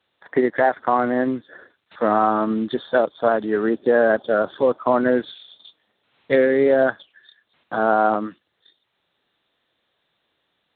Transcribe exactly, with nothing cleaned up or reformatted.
Petercraft calling in from just outside Eureka at the Four Corners area. Um,